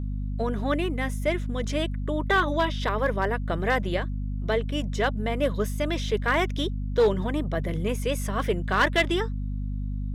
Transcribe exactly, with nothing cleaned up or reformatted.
उन्होंने न सिर्फ मुझे एक टूटा हुआ शॉवर वाला कमरा दिया बल्कि जब मैंने गुस्से में शिकायत की तो उन्होंने बदलने से साफ इनकार कर दिया।